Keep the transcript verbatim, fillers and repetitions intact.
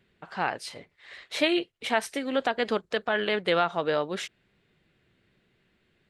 রাখা আছে। সেই শাস্তিগুলো তাকে ধরতে পারলে দেওয়া হবে অবশ্যই।